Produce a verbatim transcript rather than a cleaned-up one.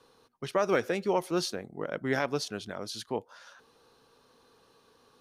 Which, by the way, thank you all for listening. We're, we have listeners now. This is cool.